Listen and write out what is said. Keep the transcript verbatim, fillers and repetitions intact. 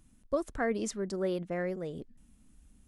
Both parties were delayed very late.